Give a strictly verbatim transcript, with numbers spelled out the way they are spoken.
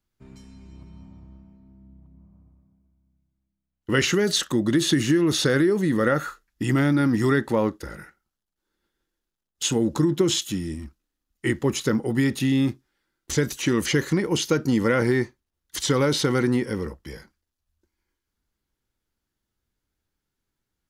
Ve Švédsku kdysi žil sériový vrah jménem Jurek Walter. Svou krutostí i počtem obětí předčil všechny ostatní vrahy v celé severní Evropě.